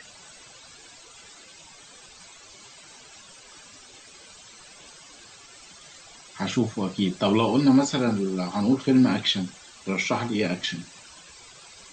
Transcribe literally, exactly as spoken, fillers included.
هشوفه اكيد. طب لو قلنا مثلا هنقول فيلم اكشن، رشح لي ايه اكشن؟